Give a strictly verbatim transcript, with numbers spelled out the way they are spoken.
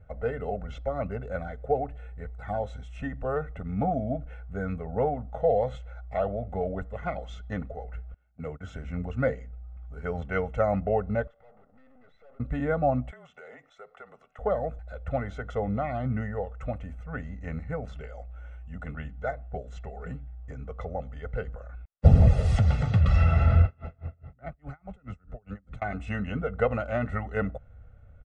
Beto responded, and I quote, "If the house is cheaper to move than the road cost, I will go with the house," end quote. No decision was made. The Hillsdale Town Board next public meeting is seven p m on Tuesday, September the twelfth at twenty-six oh nine New York twenty-three in Hillsdale. You can read that full story in the Columbia paper. Matthew Hamilton is reporting at the Times-Union that Governor Andrew M.